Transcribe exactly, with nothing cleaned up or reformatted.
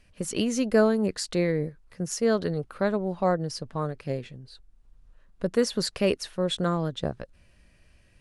His easygoing exterior concealed an incredible hardness upon occasions, but this was Kate's first knowledge of it.